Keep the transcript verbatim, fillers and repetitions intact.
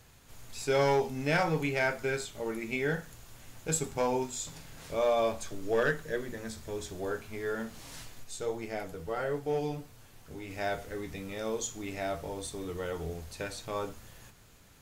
So now that we have this already here, it's supposed uh, to work. Everything is supposed to work here. So we have the variable, we have everything else. We have also the variable test H U D.